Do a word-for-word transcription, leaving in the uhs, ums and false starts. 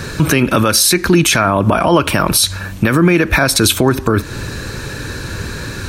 Something of a sickly child by all accounts, never made it past his fourth birthday.